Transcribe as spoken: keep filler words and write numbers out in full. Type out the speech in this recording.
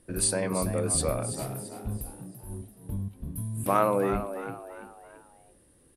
the same on both sides. Finally,